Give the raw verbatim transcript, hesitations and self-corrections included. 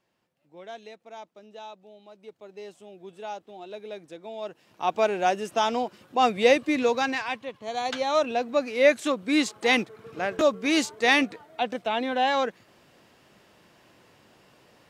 घोड़ा लेपरा पंजाब हूँ, मध्य प्रदेश हूँ, गुजरात हूँ, अलग अलग जगहों और आप पर राजस्थान हूँ, वहाँ वीआईपी लोगों ने अट ठहरा दिया और लगभग एक सौ बीस टेंट एक सौ बीस टेंट अट तानियोड़ा है। और